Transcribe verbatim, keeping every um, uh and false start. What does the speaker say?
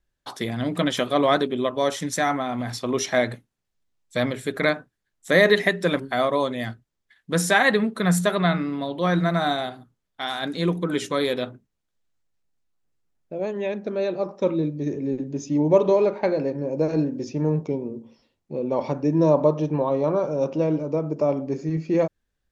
يعني ممكن اشغله عادي بال اربعة وعشرين ساعه ما, ما يحصلوش حاجه. فاهم الفكره؟ فهي دي الحته اللي محيراني يعني. بس عادي ممكن استغنى عن موضوع ان انا انقله كل شويه ده. تمام، يعني انت ميال اكتر للب... للبي سي. وبرضه اقول لك حاجه، لان اداء البي سي ممكن لو حددنا بادجت معينه هتلاقي الاداء بتاع البي سي فيها